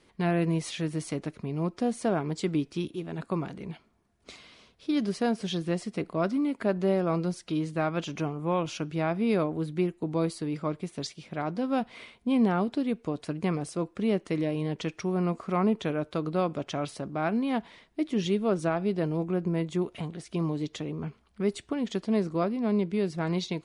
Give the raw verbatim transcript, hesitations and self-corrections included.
Narednih šezdesetak minuta sa vama će biti Ivana Komadina. hiljadu sedamsto šezdesete. godine, kada je londonski izdavač John Walsh objavio ovu zbirku Boyceovih orkestarskih radova, njen autor je po tvrdnjama svog prijatelja, inače čuvenog hroničara tog doba Charlesa Barneya, već uživao zavidan ugled među engleskim muzičarima. Već punih četrnaest godina on je bio zvaničnik